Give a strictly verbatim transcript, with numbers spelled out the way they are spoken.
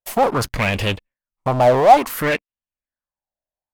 foot was planted, but my right foot